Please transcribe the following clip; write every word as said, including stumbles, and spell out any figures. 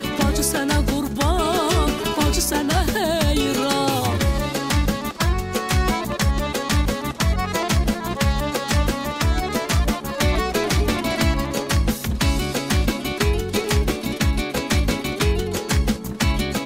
Bacı sənə qurban, bacı sənə heyran.